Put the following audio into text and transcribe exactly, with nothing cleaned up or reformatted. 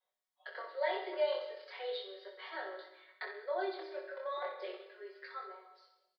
A complaint against the staging was upheld, and Lloyd was reprimanded for his comments.